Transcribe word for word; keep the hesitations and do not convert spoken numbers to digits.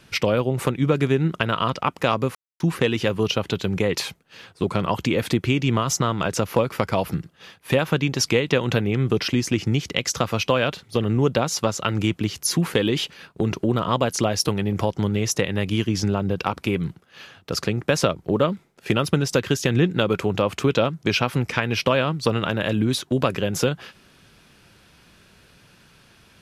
Steuerung von Übergewinnen, eine Art Abgabe von zufällig erwirtschaftetem Geld. So kann auch die F D P die Maßnahmen als Erfolg verkaufen. Fair verdientes Geld der Unternehmen wird schließlich nicht extra versteuert, sondern nur das, was angeblich zufällig und ohne Arbeitsleistung in den Portemonnaies der Energieriesen landet, abgeben. Das klingt besser, oder? Finanzminister Christian Lindner betonte auf Twitter, wir schaffen keine Steuer, sondern eine Erlösobergrenze.